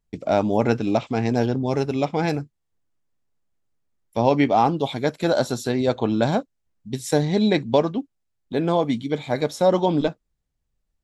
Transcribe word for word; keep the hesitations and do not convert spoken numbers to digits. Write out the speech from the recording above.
يبقى مورد اللحمة هنا غير مورد اللحمة هنا. فهو بيبقى عنده حاجات كده أساسية كلها بتسهل لك برضو، لأن هو بيجيب الحاجة بسعر جملة.